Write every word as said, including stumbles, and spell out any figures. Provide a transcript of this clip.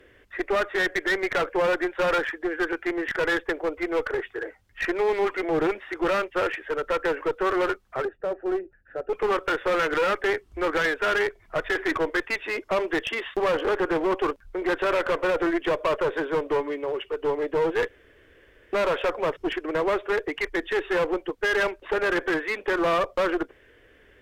Situația epidemică actuală din țară și din județul Timiș, care este în continuă creștere. Și nu în ultimul rând, siguranța și sănătatea jucătorilor, ale staffului și a tuturor persoane angrenate în organizare acestei competiții, am decis cu majoritate de voturi înghețarea campionatului Ligii a patra sezon două mii nouăsprezece două mii douăzeci, dar așa cum ați spus și dumneavoastră, echipe C S A Vântul Peream să ne reprezinte la